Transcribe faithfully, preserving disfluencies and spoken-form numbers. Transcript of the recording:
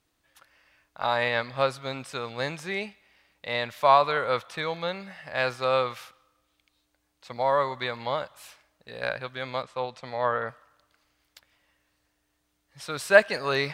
I am husband to Lindsay and father of Tillman. As of tomorrow will be a month. Yeah, he'll be a month old tomorrow. So secondly,